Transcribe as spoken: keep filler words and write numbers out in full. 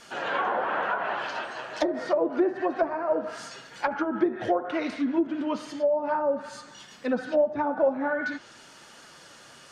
And so this was the house. After a big court case, we moved into a small house in a small town called Harrington.